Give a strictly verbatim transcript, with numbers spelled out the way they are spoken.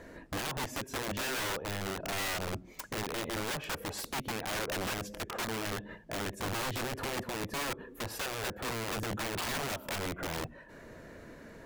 Now he sits in jail in, um, in, in Russia for speaking out against the Kremlin and its invasion in twenty twenty-two, for saying that Putin isn't going hard enough on Ukraine.